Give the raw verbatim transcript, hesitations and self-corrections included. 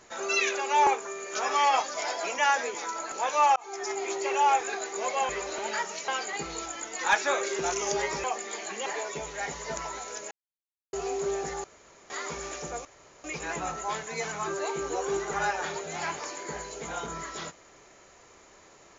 আসো